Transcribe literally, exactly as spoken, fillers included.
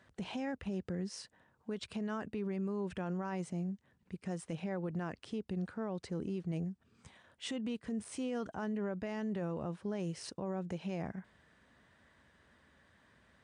The hair papers, which cannot be removed on rising, because the hair would not keep in curl till evening, should be concealed under a bandeau of lace or of the hair.